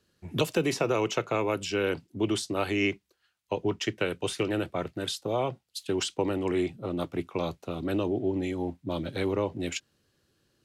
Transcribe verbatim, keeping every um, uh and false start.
Dovtedy sa dá očakávať, že budú snahy o určité posilnené partnerstvá. Ste už spomenuli napríklad menovú úniu, máme euro, nevšak